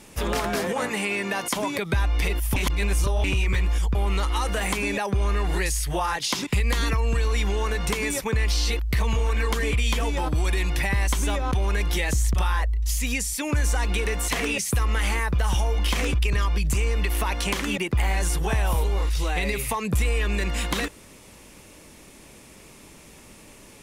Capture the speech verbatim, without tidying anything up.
On the one hand, I talk about pitfalls and it's all game, and on the other hand, I want a wristwatch. And I don't really wanna dance when that shit come on the radio, but wouldn't pass up on a guest spot. See, as soon as I get a taste, I'ma have the whole cake, and I'll be damned if I can't eat it as well. And if I'm damned, then let